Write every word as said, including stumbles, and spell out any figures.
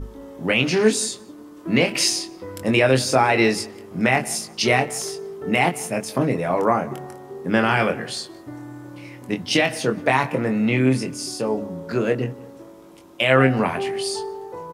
Rangers, Knicks, and the other side is Mets, Jets, Nets. That's funny, they all rhyme. And then Islanders. The Jets are back in the news. It's so good. Aaron Rodgers.